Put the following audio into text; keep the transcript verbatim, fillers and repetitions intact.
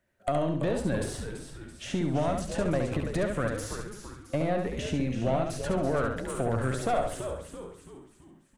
own business. She wants to make a difference, and she wants to work for herself.